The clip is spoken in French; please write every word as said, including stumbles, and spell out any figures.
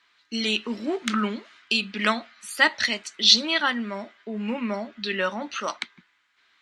Les roux blonds et blancs s'apprêtent généralement au moment de leur emploi.